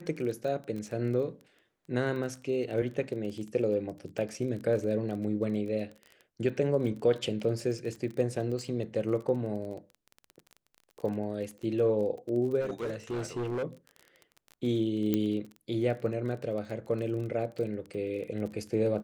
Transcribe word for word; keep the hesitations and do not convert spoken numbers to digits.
que lo estaba pensando, nada más que ahorita que me dijiste lo de mototaxi, me acabas de dar una muy buena idea. Yo tengo mi coche, entonces estoy pensando si meterlo como, como estilo Uber, por Uber, así claro. decirlo, y, y ya ponerme a trabajar con él un rato en lo que, en lo que estoy de